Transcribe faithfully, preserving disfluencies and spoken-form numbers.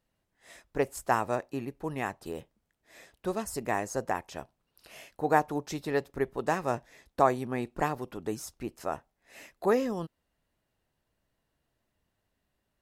Представа или понятие. Това сега е задача. Когато учителят преподава, той има и правото да изпитва. Кое е он...